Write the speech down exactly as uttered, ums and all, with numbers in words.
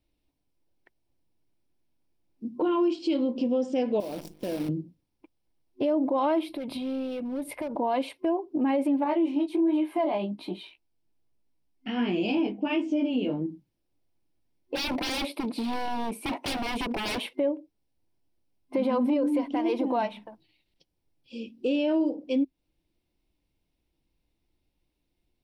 Qual o estilo que você gosta? Eu gosto de música gospel, mas em vários ritmos diferentes. Ah, é? Quais seriam? Eu gosto de sertanejo gospel. Você já ouviu Hum, que sertanejo legal. gospel? Eu